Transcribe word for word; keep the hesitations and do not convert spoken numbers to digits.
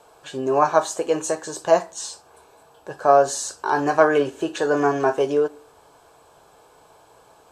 Actually, no, I have stick insects as pets because I never really feature them on my videos.